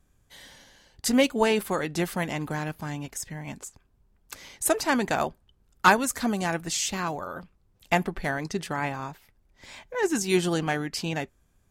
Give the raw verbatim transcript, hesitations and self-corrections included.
to make way for a different and gratifying experience. Some time ago, I was coming out of the shower and preparing to dry off. And as is usually my routine, I